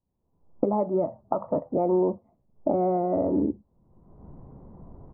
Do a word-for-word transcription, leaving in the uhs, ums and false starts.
الهادية أكتر يعني.